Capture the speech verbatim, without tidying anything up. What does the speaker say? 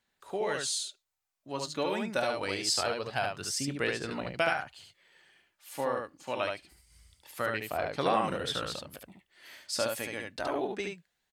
course was going that way, so I would have the C brace in my back for for like thirty-five kilometers or something. So I figured that would be